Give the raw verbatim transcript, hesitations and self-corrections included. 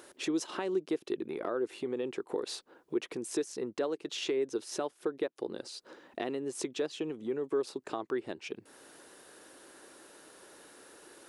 She was highly gifted in the art of human intercourse, which consists in delicate shades of self-forgetfulness and in the suggestion of universal comprehension.